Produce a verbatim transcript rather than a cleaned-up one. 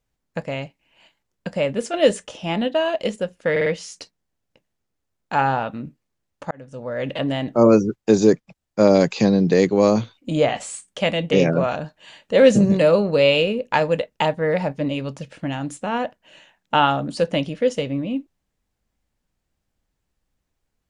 Okay. Okay, this one is Canada is the first um part of the word, and then Oh, is is it uh Canandaigua? yes, Yeah. Canandaigua. There was no way I would ever have been able to pronounce that. Um, so thank you for saving me.